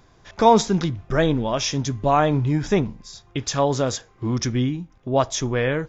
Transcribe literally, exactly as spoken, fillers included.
constantly brainwashed into buying new things. It tells us who to be, what to wear,